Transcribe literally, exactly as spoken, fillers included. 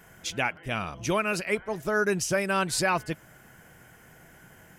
dot com. Join us April third in Saint Ange, South Dakota.